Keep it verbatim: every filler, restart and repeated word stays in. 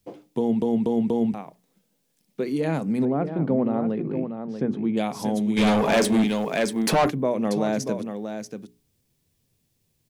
boom, boom, boom, boom, pow. But yeah, I mean, a lot's yeah, been going on lately going on since we got since home. We, you know, as we you know, as we talked about in our last episode. In our last episode.